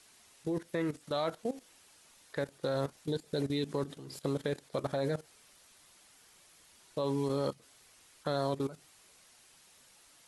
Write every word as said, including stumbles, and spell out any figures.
بور ثينجز ده عارفه؟ كانت آه، لسه جديد برضه من السنة اللي فاتت ولا حاجة. طب آه، هقول لك.